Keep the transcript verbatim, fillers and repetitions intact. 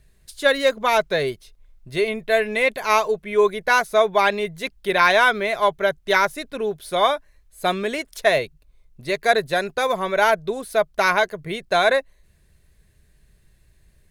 आश्चर्यक बात अछि जे इंटरनेट आ उपयोगिता सब वाणिज्यिक किरायामे अप्रत्याशित रूपसँ सम्मिलित छैक जेकर जनतब हमरा दू सप्ताहक भीतर